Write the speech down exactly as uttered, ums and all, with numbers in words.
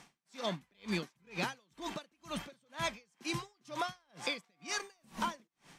premios, regalos, compartir con los personajes y mucho más. Este viernes al